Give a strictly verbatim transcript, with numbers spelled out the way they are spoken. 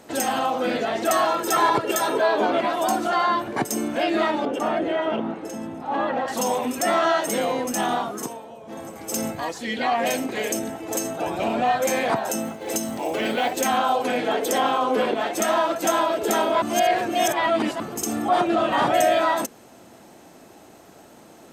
叫回来，叫叫叫到我们的皇上，天亮我快乐，我的送的牛那罗，así la gente cuando la vea, vuela chao, vuela chao, vuela chao, chao, chao, la gente cuando la vea.